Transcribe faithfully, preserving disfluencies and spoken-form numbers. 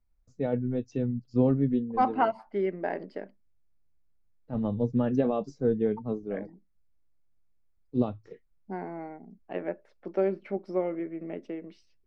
yardım edeceğim zor bir Ama bilmece bu. pas diyeyim bence. Tamam, o zaman cevabı söylüyorum, hazır ol. Öyle. Kulak. Ha, evet. Bu da çok zor bir bilmeceymiş.